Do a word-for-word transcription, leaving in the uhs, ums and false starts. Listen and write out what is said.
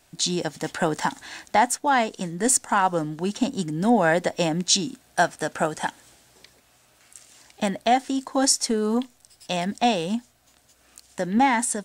g of the proton. That's why in this problem we can ignore the mg of the proton. And F equals to ma, the mass of